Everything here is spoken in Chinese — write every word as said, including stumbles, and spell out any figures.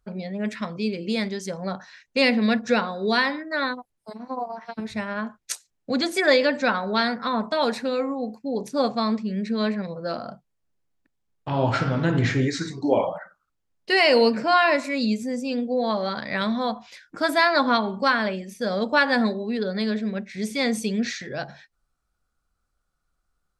里面那个场地里练就行了，练什么转弯呐、然后还有啥，我就记得一个转弯哦，倒车入库、侧方停车什么的。哦，是吗？那你是一次性过了是对，我科二是一次性过了，然后科三的话我挂了一次，我挂在很无语的那个什么直线行驶，